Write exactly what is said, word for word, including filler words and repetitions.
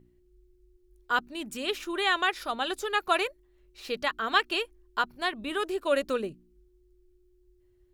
আপনি যে সুরে আমার সমালোচনা করেন সেটা আমাকে আপনার বিরোধী করে তোলে।